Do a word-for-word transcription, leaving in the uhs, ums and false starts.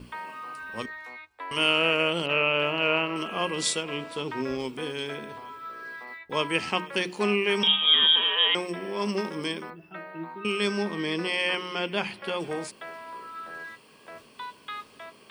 ومن أرسلته به وبحق كل ومؤمن كل مؤمن مدحته